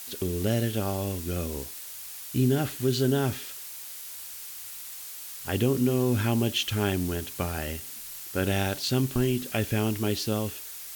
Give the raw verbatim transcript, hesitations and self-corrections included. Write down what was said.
let it all go. Enough was enough. I don't know how much time went by, but at some point I found myself